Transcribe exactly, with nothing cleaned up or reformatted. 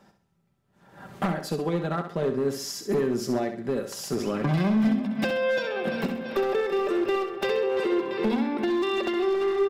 Alright, so the way that I play this is like this. Is like...